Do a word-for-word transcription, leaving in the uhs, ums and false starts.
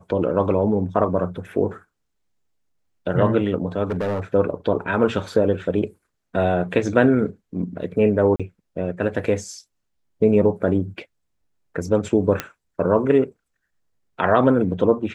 الابطال، الراجل عمره ما خرج بره التوب فور. مم. الراجل متواجد دايما في دوري الابطال، عامل شخصيه للفريق. آه كسبان اتنين دوري، آه تلاتة كاس، اتنين يوروبا ليج، كسبان سوبر. الراجل على الرغم من البطولات دي